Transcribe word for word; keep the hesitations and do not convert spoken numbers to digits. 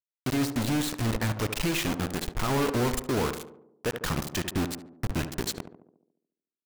It is the use and application of this power or force that constitutes hypnotism.